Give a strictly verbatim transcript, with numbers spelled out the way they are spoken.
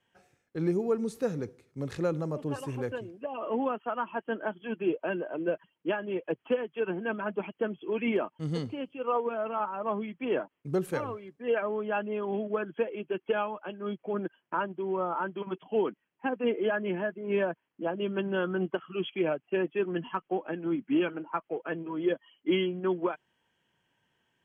اللي هو المستهلك من خلال نمطه الاستهلاكي. لا هو صراحة أخ جودي يعني التاجر هنا ما عنده حتى مسؤولية. التاجر راه راه يبيع بالفعل، راه يبيع ويعني وهو الفائدة تاعو أنه يكون عنده عنده مدخول. هذه يعني هذه يعني من من دخلوش فيها. التاجر من حقه أنه يبيع، من حقه أنه ينوع.